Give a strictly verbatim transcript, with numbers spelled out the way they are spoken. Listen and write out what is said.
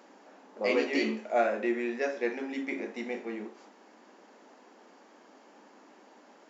but anything. When you uh they will just randomly pick a teammate for you.